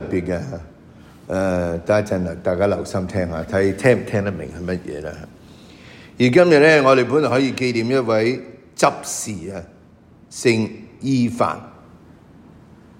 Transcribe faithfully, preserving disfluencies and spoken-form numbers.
邊嘅誒，等一陣大家留心聽下，睇聽唔聽得明係乜嘢啦。而今日咧，我哋本來可以紀念一位執事啊，聖伊凡。